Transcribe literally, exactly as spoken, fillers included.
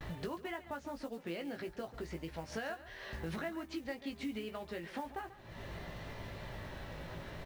Doper la croissance européenne, rétorquent ses défenseurs. Vrai motif d'inquiétude et éventuel fantasme